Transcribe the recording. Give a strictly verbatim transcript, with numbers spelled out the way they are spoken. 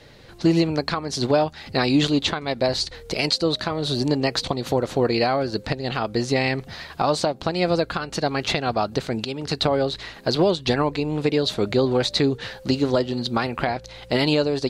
Please leave them in the comments as well, and I usually try my best to answer those comments within the next twenty-four to forty-eight hours, depending on how busy I am. I also have plenty of other content on my channel about different gaming tutorials, as well as general gaming videos for Guild Wars two, League of Legends, Minecraft, and any others that